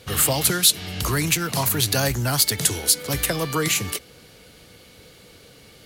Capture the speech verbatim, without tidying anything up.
Or falters? Grainger offers diagnostic tools like calibration